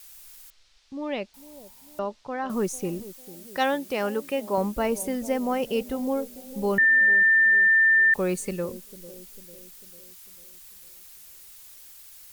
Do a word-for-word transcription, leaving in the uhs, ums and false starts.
মোৰ এক ব্লক কৰা হৈছিল কাৰণ তেওঁলোকে গম পাইছিল যে মই এইটো মোৰ বন্ধুৰ কৰিছিলোঁ।